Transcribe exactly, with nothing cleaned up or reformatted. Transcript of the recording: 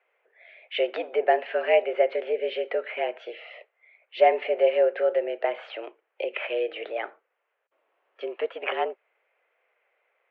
Je guide des bains de forêt et des ateliers végétaux créatifs. J'aime fédérer autour de mes passions et créer du lien. D'une petite graine